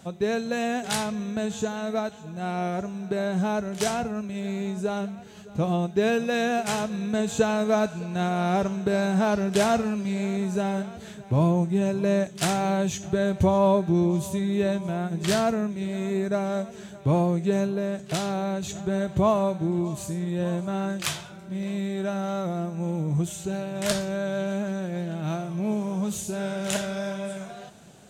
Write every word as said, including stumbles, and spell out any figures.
دلم شود نرم به هر گرمی زن، تا دلم شود نرم به هر گرمی زن. با گل اشک به پابوسی مهجر میرم، با گل اشک به پابوسی من میرم. امو حسین، امو حسین.